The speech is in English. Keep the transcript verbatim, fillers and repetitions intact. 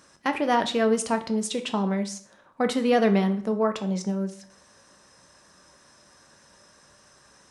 After that, she always talked to Mister Chalmers, or to the other man with the wart on his nose.